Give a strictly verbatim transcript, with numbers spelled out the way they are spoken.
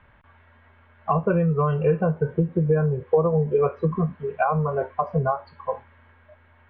Außerdem sollen Eltern verpflichtet werden, den Forderungen ihrer zukünftigen Erben an der Kasse nachzukommen.